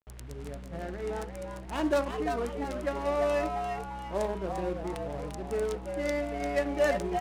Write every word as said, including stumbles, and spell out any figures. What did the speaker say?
And don't you wish you joy? Oh, the baby boy, the beauty and the